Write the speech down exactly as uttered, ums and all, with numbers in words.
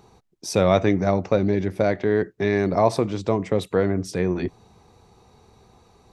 So I think that will play a major factor. And I also just don't trust Brandon Staley.